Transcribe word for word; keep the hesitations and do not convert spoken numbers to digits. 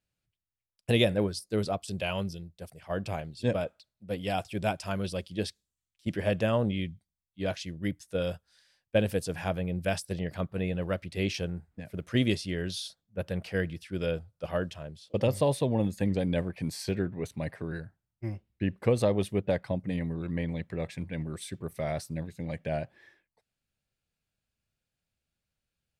and again, there was, there was ups and downs and definitely hard times, yeah. but, but yeah, through that time, it was like, you just keep your head down. You, you actually reap the benefits of having invested in your company and a reputation yeah. for the previous years that then carried you through the, the hard times. But that's also one of the things I never considered with my career. Hmm. Because I was with that company and we were mainly production and we were super fast and everything like that.